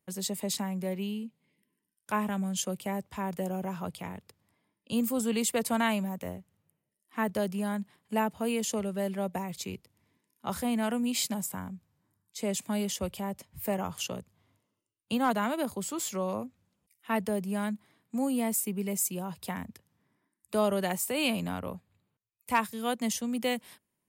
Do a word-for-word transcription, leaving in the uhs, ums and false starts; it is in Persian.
ورزش فشنگداری؟ قهرمان شوکت پرده را رها کرد. این فضولیش به تو نیامده. حدادیان لبهای شلوول را برچید. آخه اینا رو میشناسم. چشمهای شوکت فراخ شد. این آدم به خصوص رو؟ حدادیان مویی از سیبیل سیاه کند. دار و دسته اینا رو. تحقیقات نشون میده